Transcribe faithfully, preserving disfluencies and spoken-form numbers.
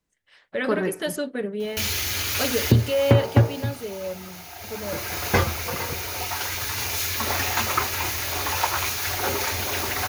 Pero creo que está Correcto. súper bien. Oye, ¿y qué, qué opinas de mm, como